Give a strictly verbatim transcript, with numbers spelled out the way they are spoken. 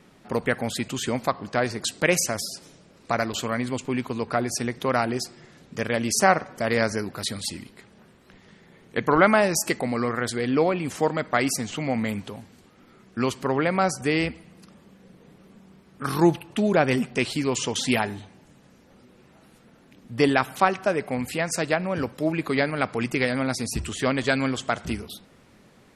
propia Constitución facultades expresas para los organismos públicos locales electorales de realizar tareas de educación cívica. El problema es que, como lo reveló el informe País en su momento, los problemas de ruptura del tejido social, de la falta de confianza ya no en lo público, ya no en la política, ya no en las instituciones, ya no en los partidos,